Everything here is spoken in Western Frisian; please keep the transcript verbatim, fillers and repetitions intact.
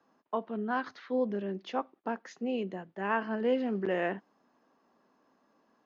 Op 'e nacht foel der in tjok pak snie dat dagen lizzen bleau.